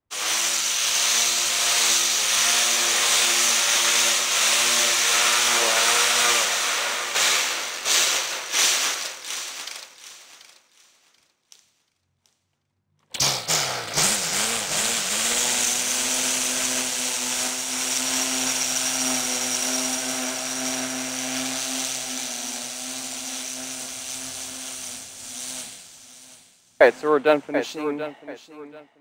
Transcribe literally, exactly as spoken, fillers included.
Alright, so we're done finishing.